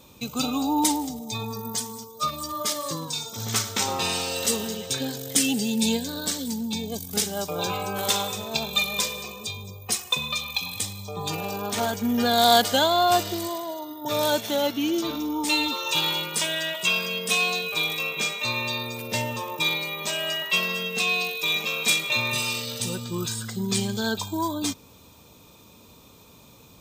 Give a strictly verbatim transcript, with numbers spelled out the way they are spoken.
игру. Только ты меня не провожай. Я одна до дома доберусь. Потускнел огонь.